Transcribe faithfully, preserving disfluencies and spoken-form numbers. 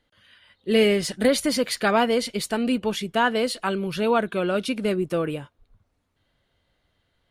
Les restes excavades estan dipositades al Museu Arqueològic de Vitòria.